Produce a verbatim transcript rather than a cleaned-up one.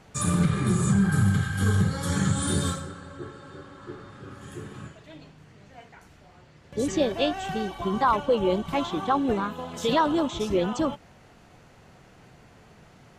无线 H D 频道会员开始招募啦，只要六十元就。